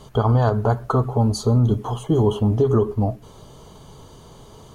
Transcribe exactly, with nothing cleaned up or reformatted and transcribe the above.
permet à Babcock Wanson de poursuivre son développement.